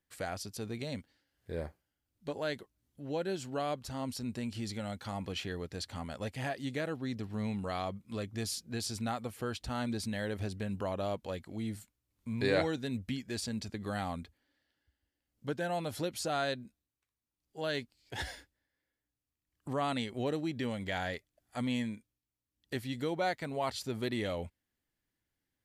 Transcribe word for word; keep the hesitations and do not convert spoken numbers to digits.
facets of the game. Yeah. But like, what does Rob Thompson think he's going to accomplish here with this comment? Like, ha- you got to read the room, Rob. Like, this this is not the first time this narrative has been brought up. Like, we've more yeah. than beat this into the ground. But then on the flip side, like, Ronnie, what are we doing, guy? I mean, if you go back and watch the video,